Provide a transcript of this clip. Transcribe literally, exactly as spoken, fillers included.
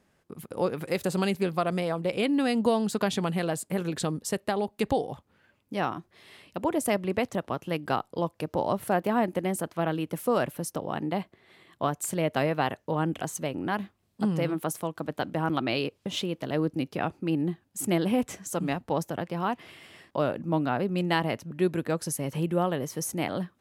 och eftersom man inte vill vara med om det ännu en gång så kanske man hellre, hellre liksom sätter locket på. Ja, jag borde säga bli bättre på att lägga locket på. För att jag har en tendens att vara lite för förstående. Och att släta över och andras vägnar. Mm. Att även fast folk har behandlat mig skit eller utnyttja min snällhet. Som jag påstår att jag har. Och många i min närhet, du brukar också säga att hej, du är alldeles för snäll.